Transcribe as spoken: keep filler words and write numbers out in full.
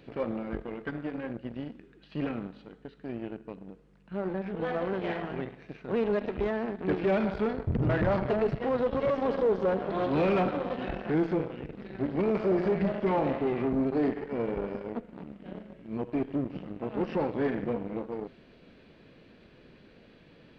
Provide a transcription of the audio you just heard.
Antoine, la l'école, quand il y en a un qui dit silence, qu'est-ce qu'ils répondent? Ah, là, je voudrais le dire. Oui, c'est ça. Oui, lui bien. Che fianza, ragazza? Che sposo tutto mostoso. Voilà, c'est ça. Voilà, c'est ces dictons que je voudrais euh, noter tous. Autre chose, hein, bon, alors,